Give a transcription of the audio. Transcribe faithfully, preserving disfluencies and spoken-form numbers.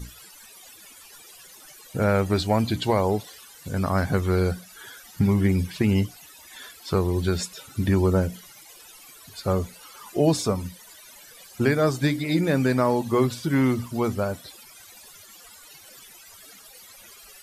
uh, verse one to twelve, and I have a moving thingy, so we'll just deal with that. So, awesome. Let us dig in, and then I'll go through with that.